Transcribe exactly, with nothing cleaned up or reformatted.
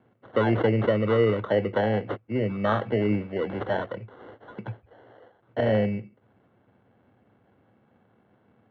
thirty seconds down the road, I called the bank. You will not believe what just happened. And